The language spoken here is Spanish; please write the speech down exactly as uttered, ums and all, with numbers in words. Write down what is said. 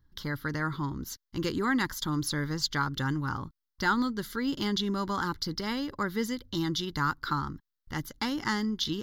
care for their homes, and get your next home service job done well. Download the free Angie mobile app today or visit Angie dot com. That's A N G